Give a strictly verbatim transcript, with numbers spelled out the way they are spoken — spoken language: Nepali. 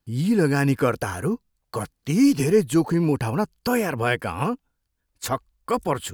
यी लगानीकर्ताहरू कति धेरै जोखिम उठाउन तयार भएका, हँ? छक्क पर्छु।